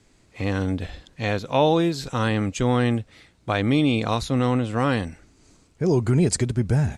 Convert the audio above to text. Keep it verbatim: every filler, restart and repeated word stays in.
And as always, I am joined by Meanie, also known as Ryan. Hello, Goonie. It's good to be back.